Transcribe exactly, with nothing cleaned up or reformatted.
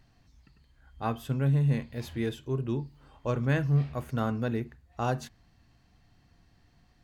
आप सुन रहे हैं एस बी एस उर्दू और मैं हूं अफनान मलिक। आज